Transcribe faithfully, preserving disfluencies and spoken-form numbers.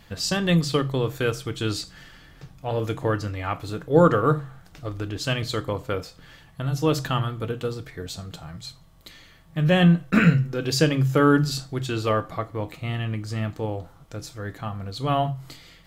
ascending circle of fifths, which is all of the chords in the opposite order of the descending circle of fifths. And that's less common, but it does appear sometimes. And then the descending thirds, which is our Pachelbel canon example, that's very common as well.